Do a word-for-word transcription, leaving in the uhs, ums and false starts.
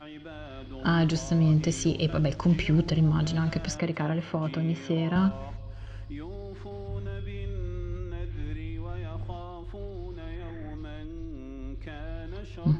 Ah, giustamente, sì. E vabbè, il computer immagino anche per scaricare le foto ogni sera. يوفون بالنذر ويخافون يوما كان Mh. شره